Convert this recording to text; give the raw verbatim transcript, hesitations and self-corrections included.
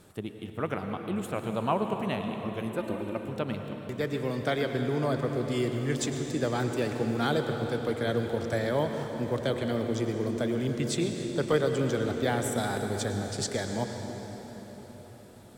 Il programma illustrato da Mauro Topinelli, organizzatore dell'appuntamento. L'idea di Volontari a Belluno è proprio di riunirci tutti davanti al comunale per poter poi creare un corteo, un corteo chiamiamolo così dei volontari olimpici, per poi raggiungere la piazza dove c'è il maxischermo